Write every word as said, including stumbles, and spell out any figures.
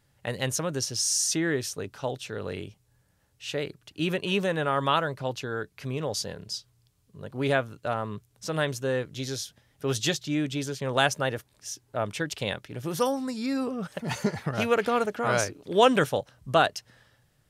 And and some of this is seriously culturally shaped. Even even in our modern culture, communal sins. Like we have um, sometimes the Jesus. If it was just you, Jesus, you know, last night of um, church camp, you know, if it was only you, right. he would have gone to the cross. Right. Wonderful. But